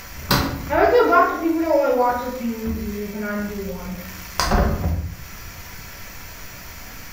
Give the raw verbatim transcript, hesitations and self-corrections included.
I like to watch people don't want to watch a few movies and I do one.